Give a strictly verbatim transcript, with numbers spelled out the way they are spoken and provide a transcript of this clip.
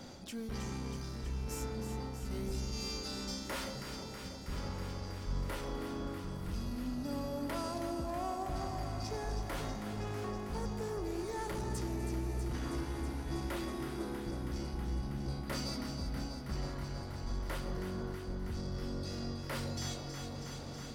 dreams.